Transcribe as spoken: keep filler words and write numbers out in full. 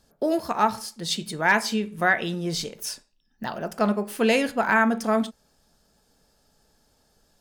ongeacht de situatie waarin je zit. Nou, dat kan ik ook volledig beamen trouwens.